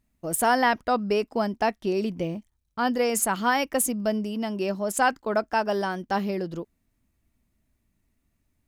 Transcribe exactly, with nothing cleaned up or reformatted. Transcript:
ಹೊಸ ಲ್ಯಾಪ್ಟಾಪ್ ಬೇಕು ಅಂತ ಕೇಳಿದ್ದೆ, ಆದ್ರೆ ಸಹಾಯಕ ಸಿಬ್ಬಂದಿ ನಂಗೆ ಹೊಸಾದ್ ಕೊಡಕ್ಕಾಗಲ್ಲ ಅಂತ ಹೇಳುದ್ರು.